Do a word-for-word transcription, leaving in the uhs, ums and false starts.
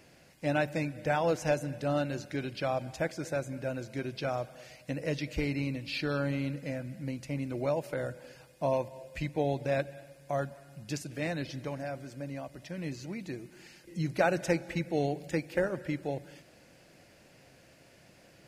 And I think Dallas hasn't done as good a job, and Texas hasn't done as good a job in educating, ensuring, and maintaining the welfare of people that are disadvantaged and don't have as many opportunities as we do. You've got to take people, take care of people